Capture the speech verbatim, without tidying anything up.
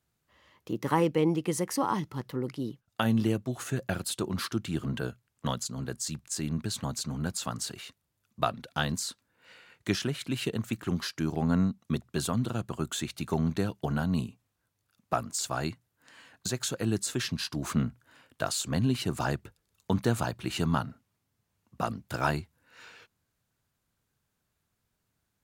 Die dreibändige Sexualpathologie. Ein Lehrbuch für Ärzte und Studierende, neunzehnhundertsiebzehn bis neunzehnhundertzwanzig. Band eins. Geschlechtliche Entwicklungsstörungen mit besonderer Berücksichtigung der Onanie. Band zwei. Sexuelle Zwischenstufen, das männliche Weib und der weibliche Mann. Band drei.